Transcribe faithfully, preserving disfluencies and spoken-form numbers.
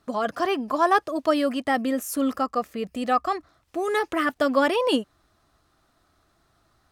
भर्खरै गलत उपयोगिता बिल शुल्कको फिर्ती रकम पुनः प्राप्त गरेँ नि।